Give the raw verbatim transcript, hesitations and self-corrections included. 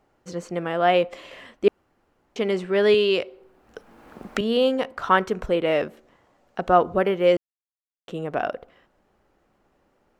business and in my life, the is really being contemplative about what it is I'm thinking about.